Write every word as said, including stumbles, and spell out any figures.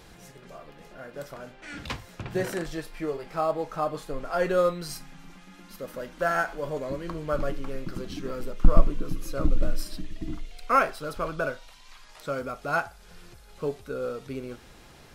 This is gonna bother me. Alright, that's fine. This is just purely cobble, cobblestone items, stuff like that. Well, hold on, let me move my mic again because I just realized that probably doesn't sound the best. Alright, so that's probably better. Sorry about that. Hope the beginning of